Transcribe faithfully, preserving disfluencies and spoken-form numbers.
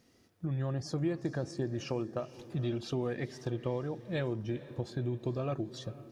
L'Unione Sovietica si è disciolta ed il suo ex territorio è oggi posseduto dalla Russia.